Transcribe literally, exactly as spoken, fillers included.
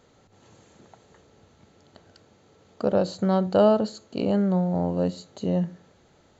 краснодарские новости